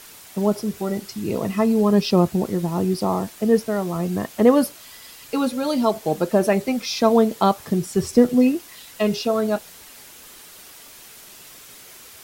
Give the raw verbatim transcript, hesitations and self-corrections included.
and what's important to you and how you want to show up and what your values are. And is there alignment? And it was, it was really helpful because I think showing up consistently and showing up